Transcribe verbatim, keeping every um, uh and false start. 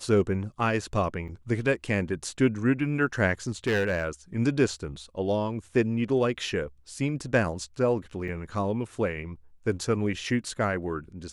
open, eyes popping, the cadet candidates stood rooted in their tracks and stared as, in the distance, a long, thin needle-like ship seemed to balance delicately in a column of flame, then suddenly shoot skyward and